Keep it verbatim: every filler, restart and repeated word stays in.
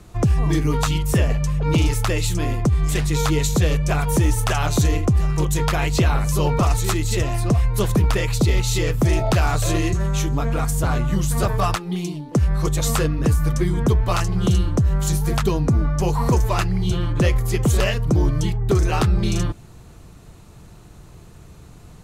My rodzice nie jesteśmy przecież jeszcze tacy starzy. Poczekajcie, a zobaczycie, co w tym tekście się wydarzy. Siódma klasa już za wami, chociaż semestr był do bani. Wszyscy w domu pochowani, lekcje przed monitorami.